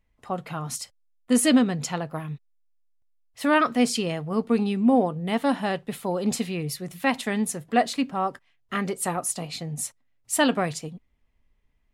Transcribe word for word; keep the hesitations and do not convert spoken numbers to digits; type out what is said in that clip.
podcast, The Zimmerman Telegram. Throughout this year, we'll bring you more never-heard-before interviews with veterans of Bletchley Park and its outstations, celebrating